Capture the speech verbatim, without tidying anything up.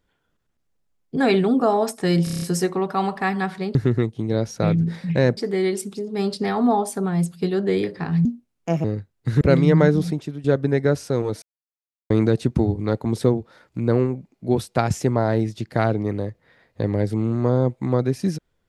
Não, ele não gosta. Ele, se você colocar uma carne na frente Que engraçado. É, dele, ele simplesmente nem almoça mais, porque ele odeia carne. é. Pra mim é mais um sentido de abnegação, assim. Ainda, tipo, não é como se eu não gostasse mais de carne, né? É mais uma, uma decisão.